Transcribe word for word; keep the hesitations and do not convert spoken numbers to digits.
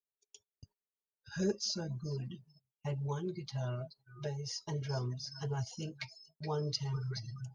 Hurts So Good had one guitar, bass and drums and I think one tambourine.